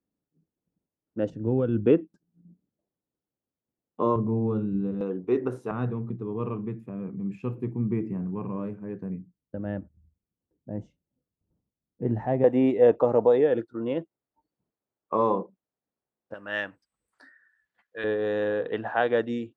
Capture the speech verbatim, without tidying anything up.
ماشي، جوه البيت. اه جوه ال- البيت، بس عادي ممكن تبقى بره البيت، فمش شرط يكون بيت يعني، بره اي حاجة تانية. تمام. ماشي. الحاجة دي آه، كهربائية إلكترونية. اه. تمام. آه، الحاجة دي